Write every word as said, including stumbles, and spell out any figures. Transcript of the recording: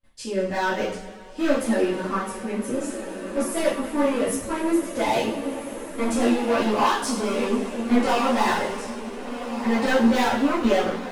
to you about it. He'll tell you the consequences. He'll set it before you as plain as day, and tell you what you ought to do, and all about it. And I don't doubt he'll be able